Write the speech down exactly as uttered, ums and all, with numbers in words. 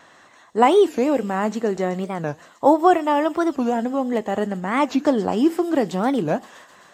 லைஃபே ஒரு magical journey தானே. ஒவ்வொரு நாளும் புது புது அனுபவங்களை தர இந்த மேஜிக்கல் லைஃபுங்கிற ஜேர்னியில்